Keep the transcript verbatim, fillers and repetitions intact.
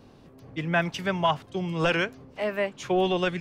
bilmem ki ve Mahdumları evet. çoğul olabilir.